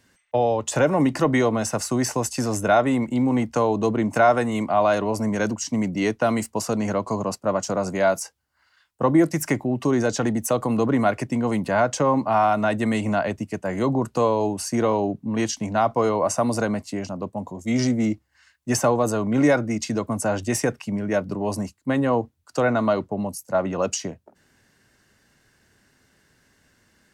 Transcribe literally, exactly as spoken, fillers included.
O črevnom mikrobióme sa v súvislosti so zdravím, imunitou, dobrým trávením, ale aj rôznymi redukčnými dietami v posledných rokoch rozpráva čoraz viac. Probiotické kultúry začali byť celkom dobrým marketingovým ťahačom a nájdeme ich na etiketách jogurtov, syrov, mliečnych nápojov a samozrejme tiež na doplnkoch výživy, kde sa uvádzajú miliardy či dokonca až desiatky miliard rôznych kmeňov, ktoré nám majú pomôcť tráviť lepšie.